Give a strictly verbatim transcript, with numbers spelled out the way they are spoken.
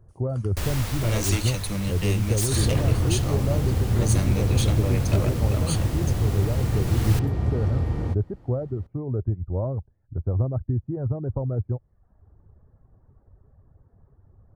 من از یکتون قرمز خیلی خوشم بزنده داشتم باید تولدم خیلی de type quad sur le territoire. Le sergent Marc Tessier, agent d'information